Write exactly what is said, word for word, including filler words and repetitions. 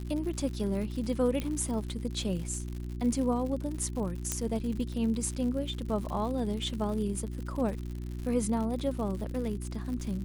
In particular, he devoted himself to the chase and to all woodland sports, so that he became distinguished above all other chevaliers of the court for his knowledge of all that relates to hunting.